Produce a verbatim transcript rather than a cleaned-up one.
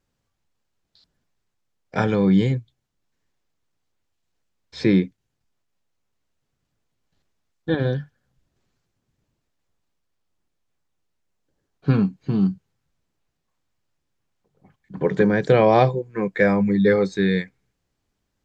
A lo bien, sí. Eh, hmm, hmm. Por tema de trabajo, no quedaba muy lejos de,